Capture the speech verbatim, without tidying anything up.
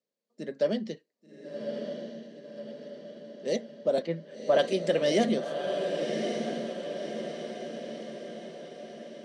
directamente. ¿Eh? ¿Para qué, para qué intermediarios?